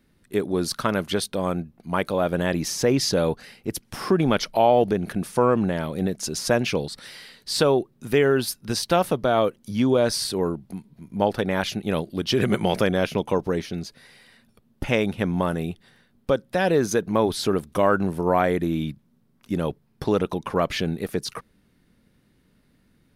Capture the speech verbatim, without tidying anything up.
it was kind of just on Michael Avenatti's say-so. It's pretty much all been confirmed now in its essentials. So there's the stuff about U S or multinational, you know, legitimate multinational corporations paying him money, but that is at most sort of garden variety, you know, political corruption if it's